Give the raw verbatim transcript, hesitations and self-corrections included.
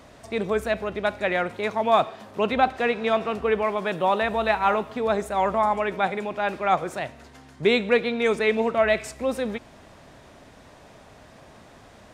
স্থিৰ হৈছে প্ৰতিবাদকাৰী আৰু সেই সময়ত প্ৰতিবাদকাৰীক নিয়ন্ত্ৰণ কৰিবৰ বাবে দলে বলে আৰক্ষীও আহিছে অৰ্ধসামৰিক বাহিনী মোতায়েন কৰা হৈছে বিগ ব্ৰেকিং নিউজ এই মুহূৰ্তৰ এক্সক্লুসিভ